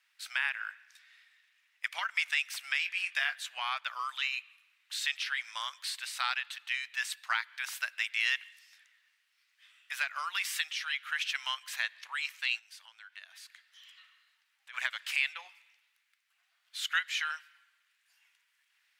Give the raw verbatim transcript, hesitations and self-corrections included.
matter. And part of me thinks maybe that's why the early century monks decided to do this practice that they did, is that early century Christian monks had three things on their desk. They would have a candle, scripture,